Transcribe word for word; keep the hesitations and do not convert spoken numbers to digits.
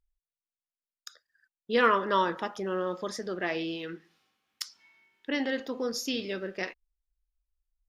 Io non ho, no, infatti non ho- forse dovrei prendere il tuo consiglio perché